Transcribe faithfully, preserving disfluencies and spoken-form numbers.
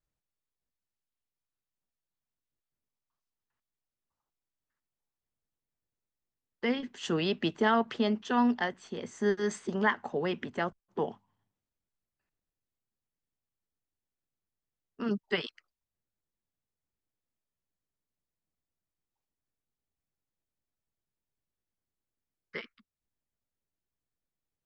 对，属于比较偏重，而且是辛辣口味比较多。嗯，对，对，